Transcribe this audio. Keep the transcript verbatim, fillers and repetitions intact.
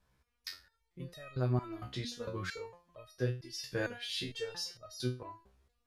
Inter la mano ĝis la buŝo ofte disverŝiĝas la supo.